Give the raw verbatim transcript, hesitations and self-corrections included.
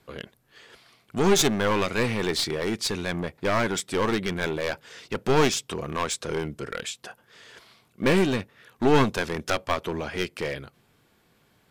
Voisimme olla rehellisiä itsellemme ja aidosti originelleja ja poistua noista ympyröistä. Meille luontevin tapa tulla hikeen